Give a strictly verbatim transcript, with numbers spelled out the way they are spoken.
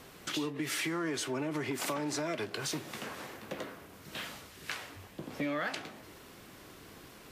will be furious whenever he finds out it doesn't. You all right?